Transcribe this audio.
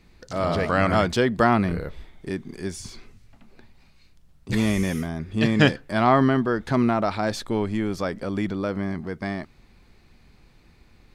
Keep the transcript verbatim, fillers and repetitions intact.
Uh, Jake Browning. Uh, Jake Browning. Yeah. It is. He ain't it, man. He ain't it. And I remember coming out of high school, he was like Elite eleven with Ant.